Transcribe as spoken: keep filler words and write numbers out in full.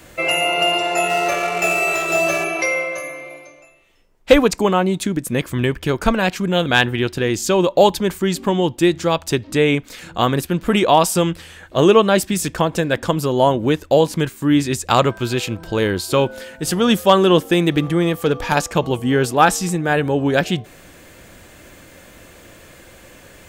Hey, what's going on YouTube? It's Nick from Noobkill coming at you with another Madden video today. So the Ultimate Freeze promo did drop today, um, and it's been pretty awesome. A little nice piece of content that comes along with Ultimate Freeze is out of position players. So it's a really fun little thing. They've been doing it for the past couple of years. Last season Madden Mobile, we actually